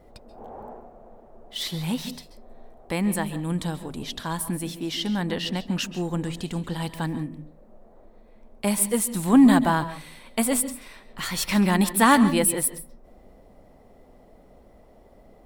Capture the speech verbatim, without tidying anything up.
Schlecht? Ben sah hinunter, wo die Straßen sich wie schimmernde Schneckenspuren durch die Dunkelheit wanden. Es ist wunderbar. Es ist... Ach, ich kann gar nicht sagen, wie es ist.